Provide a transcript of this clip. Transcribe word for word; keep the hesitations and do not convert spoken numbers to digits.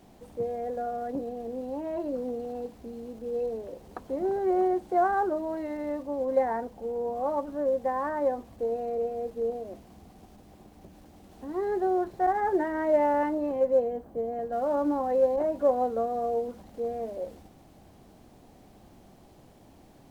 село не имеет тебе, через веселую гулянку обжидаем впереди. Душевная невесело моей головушке.